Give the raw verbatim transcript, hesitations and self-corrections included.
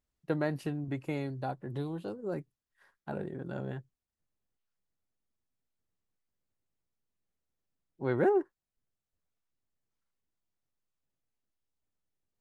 dimension became Doctor Doom or something? Like, I don't even know, man. Wait, really?